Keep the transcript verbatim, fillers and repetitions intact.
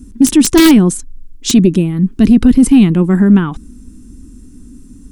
"Mister Styles," she began, but he put his hand over her mouth.